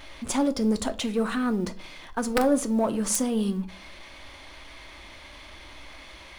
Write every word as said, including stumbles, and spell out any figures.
Tell it in the touch of your hand, as well as in what you're saying.